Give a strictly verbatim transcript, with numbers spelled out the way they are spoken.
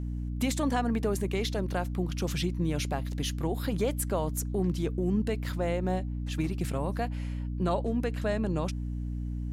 Diese Stunde haben wir mit unseren Gästen im Treffpunkt schon verschiedene Aspekte besprochen. Jetzt geht es um die unbequemen, schwierigen Fragen. Noch unbequemer, noch